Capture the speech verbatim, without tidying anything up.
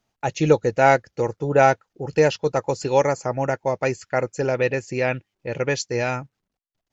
Atxiloketak, torturak, urte askotako zigorra Zamorako apaiz kartzela berezian erbestea...